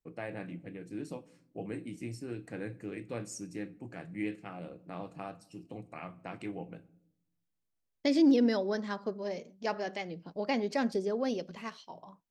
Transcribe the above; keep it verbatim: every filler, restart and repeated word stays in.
我带他女朋友，只是说我们已经是可能隔一段时间不敢约他了，然后他主动打打给我们。但是你也没有问他会不会要不要带女朋友，我感觉这样直接问也不太好啊。